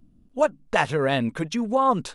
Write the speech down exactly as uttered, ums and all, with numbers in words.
What better end could you want?